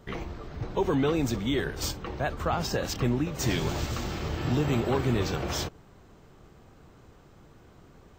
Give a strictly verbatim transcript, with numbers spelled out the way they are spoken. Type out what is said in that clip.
Over millions of years, that process can lead to living organisms.